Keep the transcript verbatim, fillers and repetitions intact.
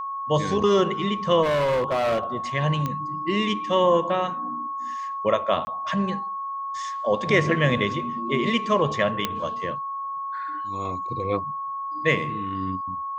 뭐 예. 술은 일 리터가 제한이 일 리터가 뭐랄까 한 어떻게 설명해야 되지? 예, 일 리터로 제한돼 있는 것 같아요. 아 그래요? 네. 음...